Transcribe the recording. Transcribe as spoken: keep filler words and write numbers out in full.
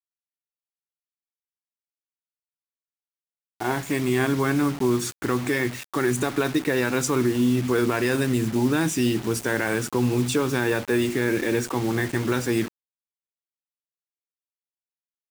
Ah, genial. Bueno, pues creo que con esta plática ya resolví pues varias de mis dudas y pues te agradezco mucho. O sea, ya te dije, eres como un ejemplo a seguir.